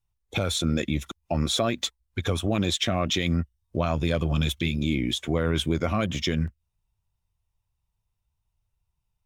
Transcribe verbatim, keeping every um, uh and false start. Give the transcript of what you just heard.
person that you've got on site, because one is charging while the other one is being used. Whereas with the hydrogen,